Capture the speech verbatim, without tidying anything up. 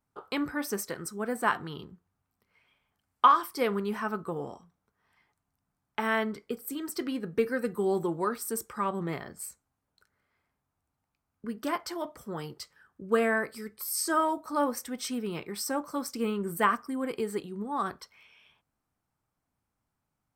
In persistence, what does that mean? Often when you have a goal, and it seems to be the bigger the goal, the worse this problem is, we get to a point where you're so close to achieving it, you're so close to getting exactly what it is that you want,